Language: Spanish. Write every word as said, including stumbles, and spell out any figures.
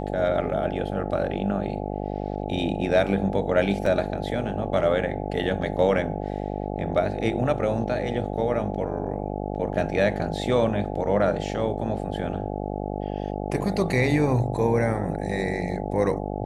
Yo Soy el Padrino y, y, y darles un poco la lista de las canciones, ¿no? Para ver que ellos me cobren en base. Eh, una pregunta, ¿ellos cobran por, por cantidad de canciones, por hora de show? ¿Cómo funciona? Te cuento que ellos cobran eh, por